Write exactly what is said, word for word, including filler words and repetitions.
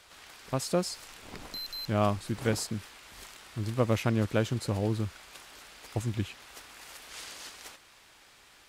Passt das? Ja, Südwesten. Dann sind wir wahrscheinlich auch gleich schon zu Hause. Hoffentlich.